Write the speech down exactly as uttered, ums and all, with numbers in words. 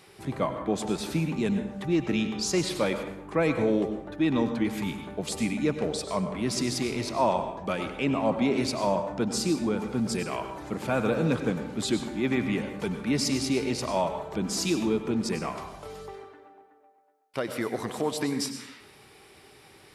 Afrika, posbus vier een twee drie ses vyf, Craig Hall twee nul twee vier of stuur die e-pos aan B C C S A by N A B S A punt co punt Z A. Vir verdere inligting besoek w w w punt b c c s a punt co punt Z A. Tyd vir jou oggendgodsdiens.